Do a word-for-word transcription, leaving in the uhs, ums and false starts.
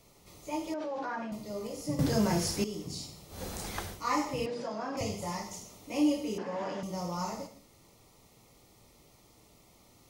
Thank you for coming to listen to my speech. I feel strongly that many people in the world